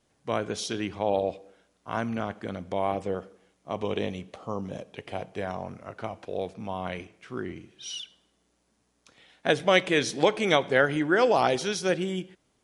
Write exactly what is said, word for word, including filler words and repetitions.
by the city hall, I'm not going to bother about any permit to cut down a couple of my trees. As Mike is looking out there, he realizes that he